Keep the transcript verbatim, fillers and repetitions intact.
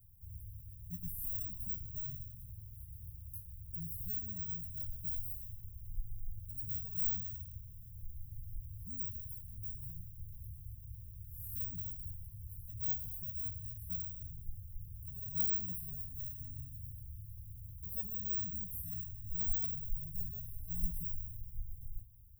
But the sound kept going. And as time went on, it got faster. And it got louder. You know that sound, don't you? Somebody forgot to turn off their phone, and the alarm was ringing during the movie. And so the alarm beeps were loud and they were frantic.